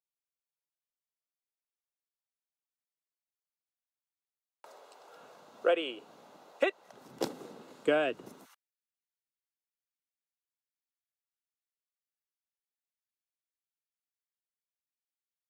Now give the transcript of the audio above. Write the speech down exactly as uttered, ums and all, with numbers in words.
Ready, hit! Good.